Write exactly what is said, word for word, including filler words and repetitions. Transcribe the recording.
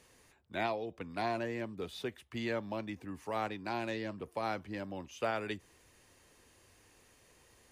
Now open nine a.m. to six p.m. Monday through Friday, nine a.m. to five p.m. on Saturday.